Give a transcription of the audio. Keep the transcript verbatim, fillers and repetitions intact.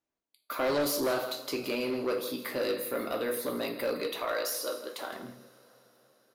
Carlos left to gain what he could from other flamenco guitarists of the time.